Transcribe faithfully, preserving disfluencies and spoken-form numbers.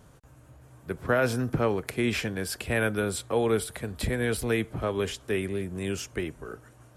The present publication is Canada's oldest continuously published daily newspaper.